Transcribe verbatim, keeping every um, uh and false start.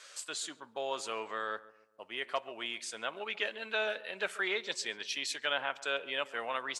The Super Bowl is over. It'll be a couple weeks, and then we'll be getting into into free agency, and the Chiefs are going to have to, you know, if they want to re